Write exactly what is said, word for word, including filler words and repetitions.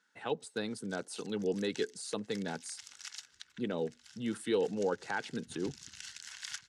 helps things, and that certainly will make it something that's, you know, you feel more attachment to.